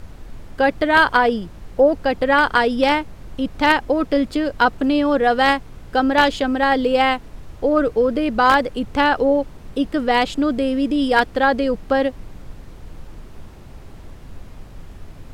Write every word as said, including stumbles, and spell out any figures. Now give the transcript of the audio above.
कटरा आई ओह् कटरा आइयै इत्थै होटल च अपने ओह् र'वै कमरा शमरा लेऐ और ओह्दे बाद इत्थै ओह् इक वैश्णो देवी दी यात्रा दे उप्पर